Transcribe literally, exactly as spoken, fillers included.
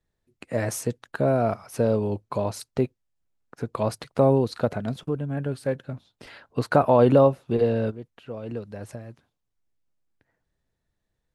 Acid का sir वो caustic. Sir caustic तो वो उसका था ना, सोडियम हाइड्रोक्साइड का। उसका ऑयल ऑफ विट्रॉयल होता है शायद।